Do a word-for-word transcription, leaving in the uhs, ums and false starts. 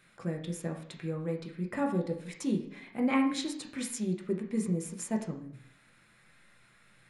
declared herself to be already recovered of fatigue and anxious to proceed with the business of settling.